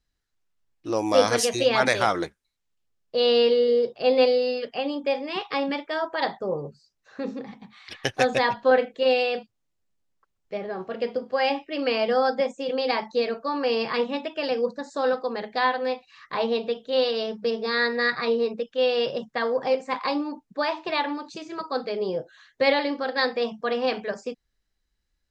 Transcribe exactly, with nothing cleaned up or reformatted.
Lo Sí, más porque así fíjate, manejable. el, en el, en internet hay mercado para todos. O sea, porque Perdón, porque tú puedes primero decir, mira, quiero comer, hay gente que le gusta solo comer carne, hay gente que es vegana, hay gente que está, bu- eh, o sea, hay, mu- puedes crear muchísimo contenido, pero lo importante es, por ejemplo, si